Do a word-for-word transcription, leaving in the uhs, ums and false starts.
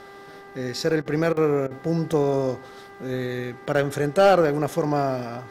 eh, ser el primer punto eh, para enfrentar de alguna forma